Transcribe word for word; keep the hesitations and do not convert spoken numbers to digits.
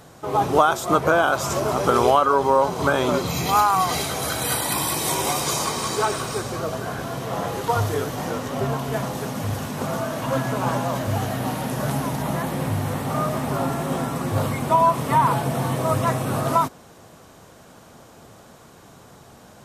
Blast in the past up in Waterworld, Maine. Wow.